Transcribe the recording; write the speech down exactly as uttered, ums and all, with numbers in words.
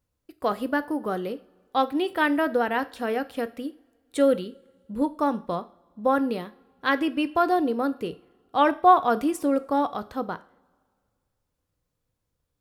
କହିବାକୁ ଗଲେ ଅଗ୍ନିକାଣ୍ଡ ଦ୍ୱାରା କ୍ଷୟକ୍ଷତି, ଚୋରି, ଭୂକମ୍ପ, ବନ୍ୟା ଆଦି ବିପଦ ନିମନ୍ତେ ଅଳ୍ପ ଅଧିଶୁଳ୍କ ଅଥବା